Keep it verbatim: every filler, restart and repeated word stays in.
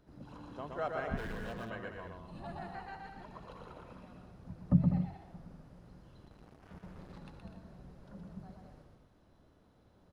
Don't drop anchor, you'll never make it home.